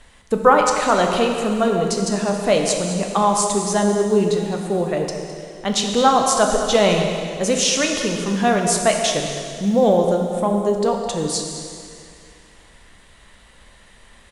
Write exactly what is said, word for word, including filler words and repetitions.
The bright colour came for a moment into her face when he asked to examine the wound in her forehead, and she glanced up at Jane, as if shrinking from her inspection more than from the doctor's.